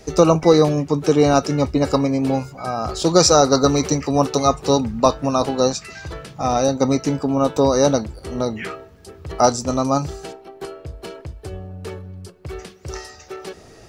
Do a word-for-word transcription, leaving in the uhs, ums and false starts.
ito lang po yung punteriya natin, yung pinaka-minimum. Uh, so guys, uh, gagamitin ko muna itong app to. Back muna ako guys. Uh, ayan, gamitin ko muna to. Ayan, nag, nag ads na naman.